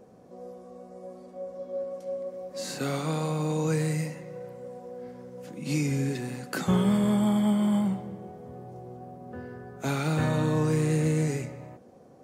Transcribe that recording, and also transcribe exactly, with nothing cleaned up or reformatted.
So wait for you to come. I'll